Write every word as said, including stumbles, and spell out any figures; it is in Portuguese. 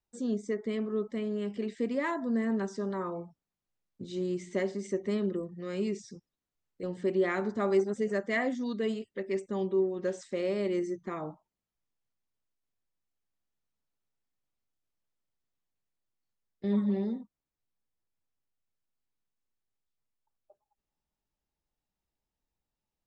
Sim, setembro tem aquele feriado, né, nacional de sete de setembro, não é isso? Tem um feriado, talvez vocês até ajudem aí para a questão do, das férias e tal. Uhum.